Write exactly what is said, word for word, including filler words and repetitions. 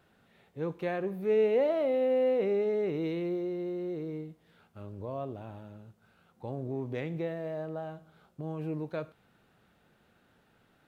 Eu quero ver Angola, Congo, Benguela, Monjo, Luca.